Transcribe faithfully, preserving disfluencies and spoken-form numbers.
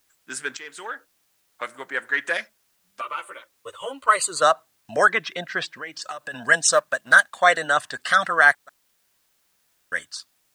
This has been James Orr. Hope you have a great day. Bye-bye for now. With home prices up, mortgage interest rates up, and rents up, but not quite enough to counteract rates.